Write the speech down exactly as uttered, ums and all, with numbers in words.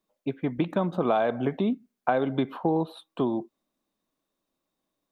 If he becomes a liability, I will be forced to